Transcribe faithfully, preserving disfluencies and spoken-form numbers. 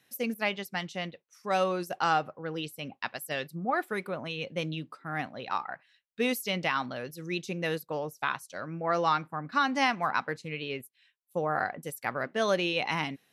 things that I just mentioned, pros of releasing episodes more frequently than you currently are. Boost in downloads, reaching those goals faster, more long-form content, more opportunities for discoverability, and